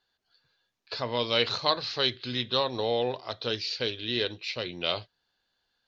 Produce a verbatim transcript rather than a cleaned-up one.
Cafodd ei chorff ei gludo nôl at ei theulu yn Tsieina.